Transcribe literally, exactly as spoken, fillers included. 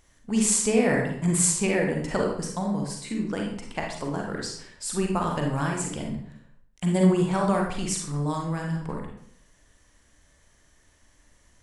We stared and stared until it was almost too late to catch the levers, sweep off, and rise again, and then we held our peace for a long run upward.